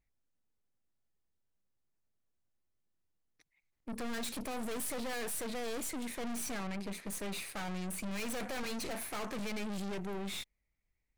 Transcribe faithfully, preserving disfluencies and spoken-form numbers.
Então, acho que talvez seja, seja esse o diferencial, né, que as pessoas falam, assim, não é exatamente a falta de energia dos,